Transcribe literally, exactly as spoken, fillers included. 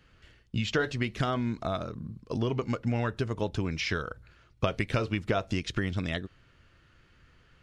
you start to become uh, a little bit more difficult to insure. But because we've got the experience on the agriculture,